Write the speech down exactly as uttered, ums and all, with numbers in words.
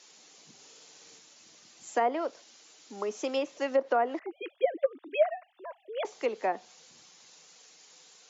Салют, мы семейство виртуальных ассистентов Сбера, нас несколько.